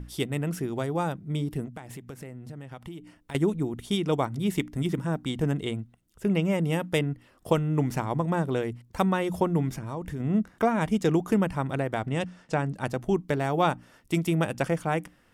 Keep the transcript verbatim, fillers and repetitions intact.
เขียนในหนังสือไว้ว่ามีถึง แปดสิบเปอร์เซ็นต์ ใช่ไหมครับที่อายุอยู่ที่ระหว่าง ยี่สิบถึงยี่สิบห้า ปีเท่านั้นเองซึ่งในแง่นี้เป็นคนหนุ่มสาวมากๆเลยทำไมคนหนุ่มสาวถึงกล้าที่จะลุกขึ้นมาทำอะไรแบบนี้อาจารย์อาจจะพูดไปแล้วว่าจริงๆมันอาจจะคล้าย